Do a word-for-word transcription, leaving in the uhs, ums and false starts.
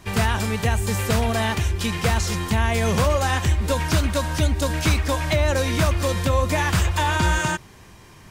踏み出せそうな気がしたよほらドクンドクンと聞こえる横動画